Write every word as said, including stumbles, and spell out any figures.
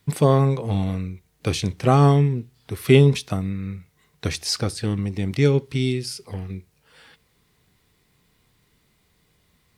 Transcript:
Anfang und durch den Traum, du filmst, dann durch Diskussion mit dem D O Ps und